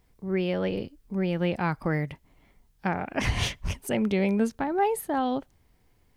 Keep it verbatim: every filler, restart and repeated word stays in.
really, really awkward uh, because I'm doing this by myself.